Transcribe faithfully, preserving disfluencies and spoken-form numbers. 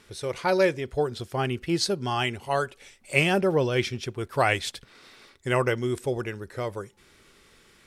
episode highlighted the importance of finding peace of mind, heart, and a relationship with Christ in order to move forward in recovery.